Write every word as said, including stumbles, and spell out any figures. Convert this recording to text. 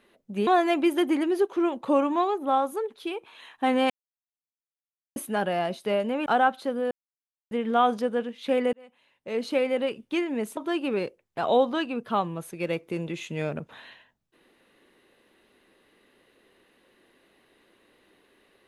diye. Ama hani biz de dilimizi kuru- korumamız lazım ki hani araya işte ne bileyim Arapçadır, Lazcadır şeyleri e, şeylere girmesin olduğu gibi ya olduğu gibi kalması gerektiğini düşünüyorum.